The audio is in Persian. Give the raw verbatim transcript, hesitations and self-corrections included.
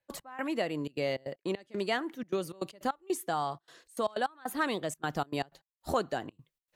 برمی دارین دیگه. اینا که میگم تو جزوه و کتاب نیستا، سوالا هم از همین قسمت ها میاد، خود دانین.